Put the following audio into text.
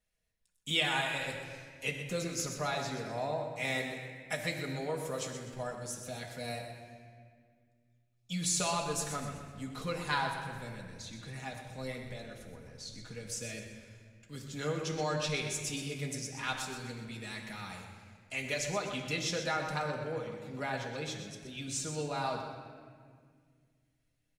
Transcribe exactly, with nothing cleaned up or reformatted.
Yeah, it, it doesn't surprise you at all. And I think the more frustrating part was the fact that you saw this coming. You could have prevented this. You could have planned better for this. You could have said, with no Ja'Marr Chase, T. Higgins is absolutely going to be that guy. And guess what? You did shut down Tyler Boyd. Congratulations. But you still allowed